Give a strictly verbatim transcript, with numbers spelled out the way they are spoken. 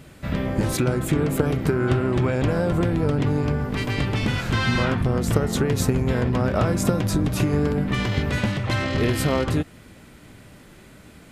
It's like fear factor whenever you're near. My pulse starts racing and my eyes start to tear. It's hard to